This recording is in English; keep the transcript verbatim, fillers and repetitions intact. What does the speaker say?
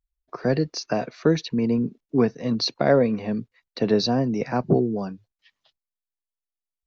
credits that first meeting with inspiring him to design the Apple one.